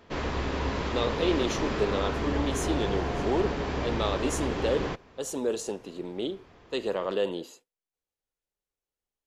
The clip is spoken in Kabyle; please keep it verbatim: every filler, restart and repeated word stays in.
neɣ ayen icudden ɣef ulmisin n ugbur amaɣ d isental, asemres n tgemmi, tagraɣlanit.